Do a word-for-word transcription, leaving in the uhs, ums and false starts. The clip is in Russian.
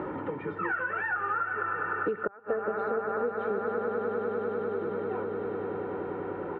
в том числе. И как это все включить?